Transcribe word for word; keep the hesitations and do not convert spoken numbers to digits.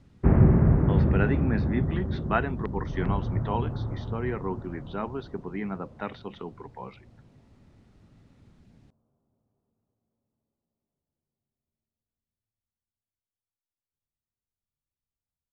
Els paradigmes bíblics varen proporcionar als mitòlegs històries reutilitzables que podien adaptar-se al seu propòsit.